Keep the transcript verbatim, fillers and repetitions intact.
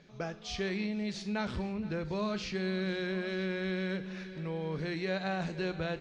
بچه ای نیست نخونده باشه، نوحه عهد بچه